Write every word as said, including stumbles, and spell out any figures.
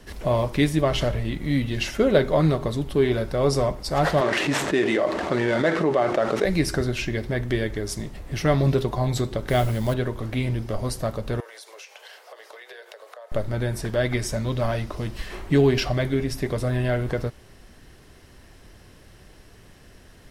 A kézdivásárhelyi ügy, és főleg annak az utóélete az az általános hisztéria, amivel megpróbálták az egész közösséget megbélyegezni, és olyan mondatok hangzottak el, hogy a magyarok a génükbe hozták a terrorizmust, amikor idejöttek a Kárpát-medencébe egészen odáig, hogy jó, és ha megőrizték az anyanyelvüket,